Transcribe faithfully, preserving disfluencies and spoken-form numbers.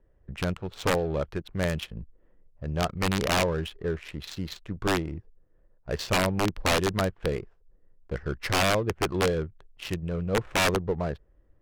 The gentle soul left its mansion, and not many hours ere she ceased to breathe, I solemnly plighted my faith that her child, if it lived, should know no father but myself.